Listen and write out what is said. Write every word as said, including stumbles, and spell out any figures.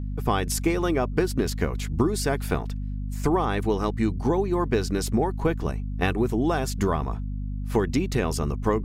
Certified Scaling Up business coach Bruce Eckfeldt, Thrive will help you grow your business more quickly and with less drama. For details on the program,